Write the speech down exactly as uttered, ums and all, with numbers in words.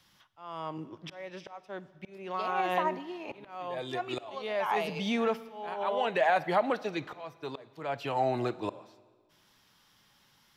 Um, Drea just dropped her beauty line. Yes, I did. You know, tell me what yes, like. It's beautiful. I, I wanted to ask you, how much does it cost to like put out your own lip gloss?